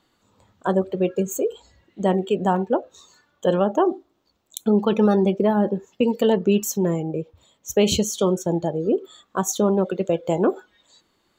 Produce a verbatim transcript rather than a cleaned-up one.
అదొకటి పెట్టేసి దానికి దాంట్లో తర్వాత ఇంకోటి మన దగ్గర పింక్ కలర్ బీడ్స్ ఉన్నాయండి, స్పేషియస్ స్టోన్స్ అంటారు ఇవి. ఆ స్టోన్ ఒకటి పెట్టాను.